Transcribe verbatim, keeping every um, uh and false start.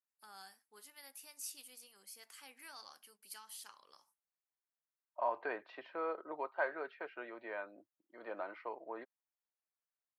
呃，我这边的天气最近有些太热了，就比较少了。哦，对，骑车如果太热，确实有点有点难受。我